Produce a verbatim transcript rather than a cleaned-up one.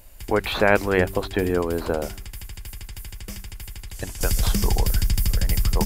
which sadly F L Studio is uh, infamous for, for any program.